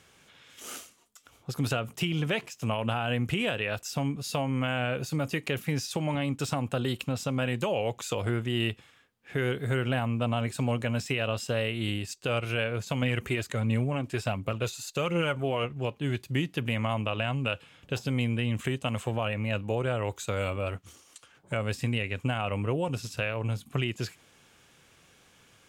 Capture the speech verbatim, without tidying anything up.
vad ska man säga, tillväxten av det här imperiet som, som, som jag tycker finns så många intressanta liknelser med idag också. Hur vi hur, hur länderna liksom organiserar sig i större, som Europeiska unionen till exempel. Desto större vår, vårt utbyte blir med andra länder, desto mindre inflytande får varje medborgare också över, över sin eget närområde så att säga. Och den politiska